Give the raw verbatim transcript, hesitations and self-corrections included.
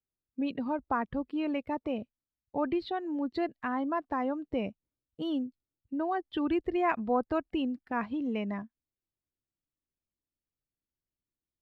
ᱢᱤᱫ ᱦᱚᱲ ᱯᱟᱴᱷᱚᱠᱤᱭᱟᱹ ᱞᱮᱠᱟᱛᱮ, ᱚᱰᱤᱥᱚᱱ ᱢᱩᱪᱟᱹᱫ ᱟᱭᱢᱟ ᱛᱟᱭᱚᱢ ᱛᱮ ᱤᱧ ᱱᱚᱶᱟ ᱪᱩᱨᱤᱛ ᱨᱮᱭᱟᱜ ᱵᱚᱛᱚᱨ ᱛᱤᱧ ᱠᱟᱹᱦᱤᱞ ᱞᱮᱱᱟ ᱾